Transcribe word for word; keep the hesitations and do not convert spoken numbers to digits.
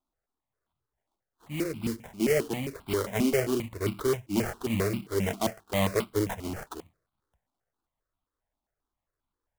Hier die Querung der anderen Brücke musste man eine Abgabe entrichten.